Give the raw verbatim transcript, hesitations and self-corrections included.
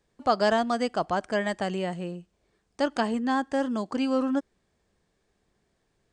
पगारामध्ये कपात करण्यात आली आहे, तर काहींना तर नोकरीवरून